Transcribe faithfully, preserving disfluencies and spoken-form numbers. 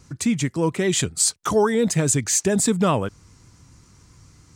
strategic locations. Corient has extensive knowledge.